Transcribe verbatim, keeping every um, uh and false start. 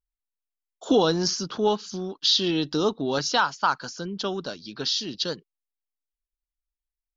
霍恩斯托夫是德国下萨克森州的一个市镇。